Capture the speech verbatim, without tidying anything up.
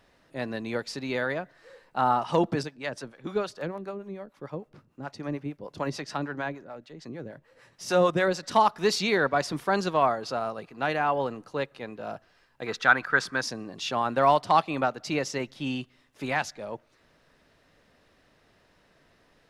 in the New York City area. Uh, Hope is, a, yeah, it's a, who goes, to, anyone go to New York for Hope? Not too many people. twenty-six hundred magazine, oh, Jason, you're there. So there was a talk this year by some friends of ours, uh, like Night Owl and Click and uh, I guess Johnny Christmas and, and Sean. They're all talking about the T S A key fiasco.